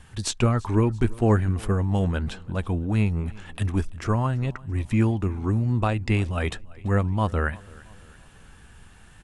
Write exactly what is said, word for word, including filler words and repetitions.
its dark robe before him for a moment like a wing, and withdrawing it revealed a room by daylight where a mother